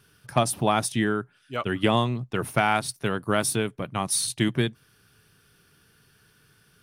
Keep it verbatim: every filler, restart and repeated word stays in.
cusp last year. Yep. They're young, they're fast, they're aggressive, but not stupid.